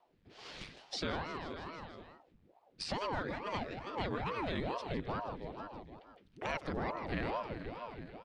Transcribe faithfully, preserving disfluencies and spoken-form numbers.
So, sitting around, they were doing things. Afterward,